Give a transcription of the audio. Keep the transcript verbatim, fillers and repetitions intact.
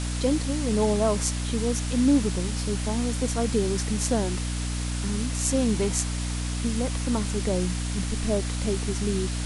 Gentle in all else, she was immovable so far as this idea was concerned, and, seeing this, he let the matter go and prepared to take his leave.